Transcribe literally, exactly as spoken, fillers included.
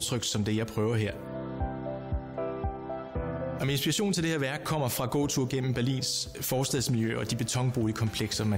udtryk som det, jeg prøver her. Og min inspiration til det her værk kommer fra gåtur gennem Berlins forstadsmiljø og de betonboligkomplekser, man